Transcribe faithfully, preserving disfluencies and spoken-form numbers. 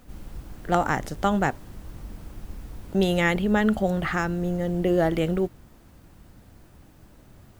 เราอาจจะต้องแบบมีงานที่มั่นคงทำมีเงินเดือนเลี้ยงดู